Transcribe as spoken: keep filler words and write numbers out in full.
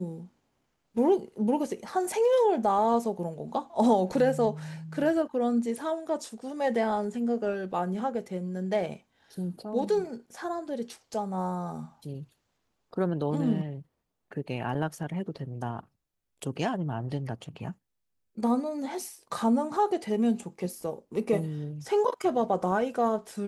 어. 모르, 모르겠어요. 한 생명을 낳아서 그런 건가? 어, 그래서, 음, 그래서 그런지 삶과 죽음에 대한 생각을 많이 하게 됐는데, 진짜? 모든 사람들이 죽잖아. 그치. 그러면 응. 너는 그게 안락사를 해도 된다 쪽이야? 아니면 안 된다 쪽이야? 나는 했, 가능하게 되면 좋겠어. 이렇게 음, 생각해봐봐. 나이가